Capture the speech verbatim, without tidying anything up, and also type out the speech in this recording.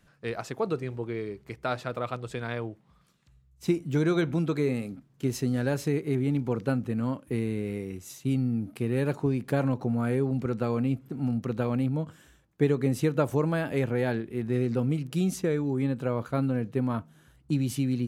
Eh, ¿Hace cuánto tiempo que, que está ya trabajándose en A E U? Sí, yo creo que el punto que, que señalase es bien importante, ¿no? Eh, sin querer adjudicarnos como A E U un protagonismo, un protagonismo, pero que en cierta forma es real. Eh, desde el dos mil quince A E U viene trabajando en el tema y visibilizando